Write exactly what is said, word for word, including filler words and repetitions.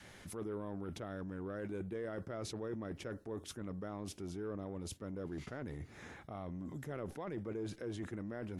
for their own retirement, right? The day I pass away, my checkbook's going to balance to zero, and I want to spend every penny. Um, kind of funny, but as, as you can imagine,